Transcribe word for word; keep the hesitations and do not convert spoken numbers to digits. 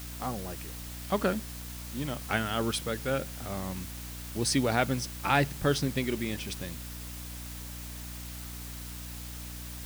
I don't like it. Okay. You know, I, I respect that. Um, we'll see what happens. I personally think it'll be interesting.